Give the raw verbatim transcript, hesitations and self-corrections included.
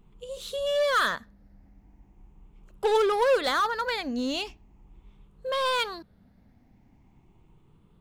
เฮียกูรู้อยู่แล้วมันต้องเป็นอย่างนี้แม่ง